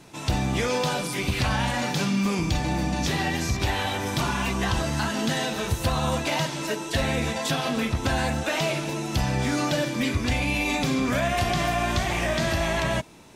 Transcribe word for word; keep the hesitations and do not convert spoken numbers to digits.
Your world's behind the moon. Just can't find out. I never forget the day you turned me back, babe. You let me bleed.